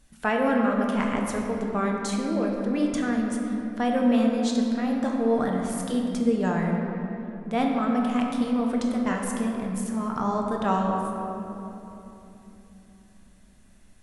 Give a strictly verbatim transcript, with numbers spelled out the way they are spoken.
Fido and Mama Cat had circled the barn two or three times. Fido managed to find the hole and escape to the yard. Then Mama Cat came over to the basket and saw all the dolls.